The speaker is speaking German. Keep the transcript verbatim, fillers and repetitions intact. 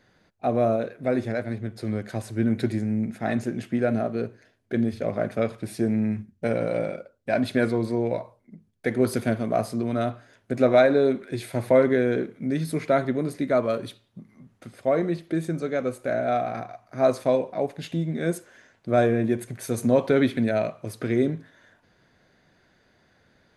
Aber weil ich halt einfach nicht mit so eine krasse Bindung zu diesen vereinzelten Spielern habe, bin ich auch einfach ein bisschen, äh, ja, nicht mehr so, so der größte Fan von Barcelona. Mittlerweile, ich verfolge nicht so stark die Bundesliga, aber ich freue mich ein bisschen sogar, dass der H S V aufgestiegen ist, weil jetzt gibt es das Nordderby. Ich bin ja aus Bremen.